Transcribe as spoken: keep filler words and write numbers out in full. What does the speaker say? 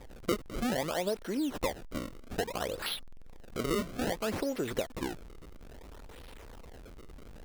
Come on, all that green stuff, said Alice. Let my soldiers get through.